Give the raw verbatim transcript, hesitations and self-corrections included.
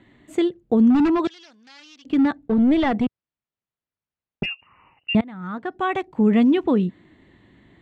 ഒന്നിനു മുകളിൽ ഒന്നായിരിക്കുന്ന ഒന്നിലധികം ഞാൻ ആകപ്പാടെ കുഴഞ്ഞുപോയി.